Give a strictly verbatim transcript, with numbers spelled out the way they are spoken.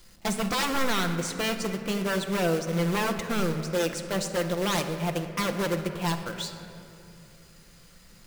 As the ball went on, the spirits of the Fingoes rose, and in loud tones they expressed their delight at having outwitted the Kaffirs.